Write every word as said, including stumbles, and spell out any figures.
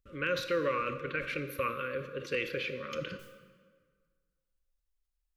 Master rod, protection five. It's a fishing rod.